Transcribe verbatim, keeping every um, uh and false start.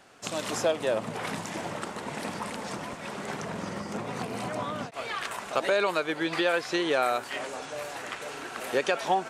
Ils sont tout sales, gars. Tu te rappelles, on avait bu une bière ici il y a, il y a quatre ans.